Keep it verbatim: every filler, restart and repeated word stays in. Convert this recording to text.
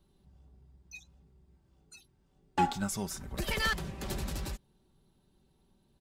できなそうですねこれ。